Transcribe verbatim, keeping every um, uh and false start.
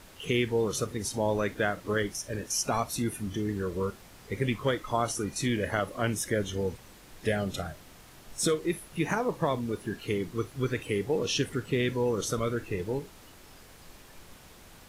cable or something small like that breaks and it stops you from doing your work, it can be quite costly too to have unscheduled downtime. So if you have a problem with your cable, with, with a cable, a shifter cable or some other cable,